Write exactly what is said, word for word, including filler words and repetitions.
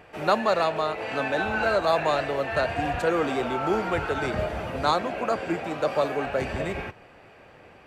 ನಮ್ಮ ರಾಮ ನಮ್ಮೆಲ್ಲರ ರಾಮ ಅನ್ನುವಂಥ ಈ ಚಳವಳಿಯಲ್ಲಿ ಮೂವ್ಮೆಂಟಲ್ಲಿ ನಾನು ಕೂಡ ಪ್ರೀತಿಯಿಂದ ಪಾಲ್ಗೊಳ್ತಾ ಇದ್ದೀನಿ.